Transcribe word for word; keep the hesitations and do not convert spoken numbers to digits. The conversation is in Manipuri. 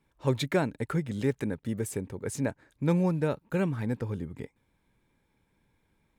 ꯍꯧꯖꯤꯛꯀꯥꯟ ꯑꯩꯈꯣꯏꯒꯤ ꯂꯦꯞꯇꯅ ꯄꯤꯕ ꯁꯦꯟꯊꯣꯛ ꯑꯁꯤꯅ ꯅꯉꯣꯟꯗ ꯀꯔꯝꯍꯥꯏꯅ ꯇꯧꯍꯜꯂꯤꯕꯒꯦ?